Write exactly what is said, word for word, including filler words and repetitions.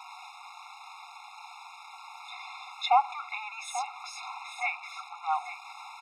Chapter eighty-six, Faith Without Faith.